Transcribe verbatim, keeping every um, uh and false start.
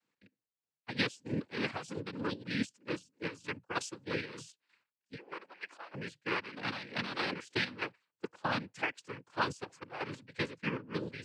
The context and process of that is because if you're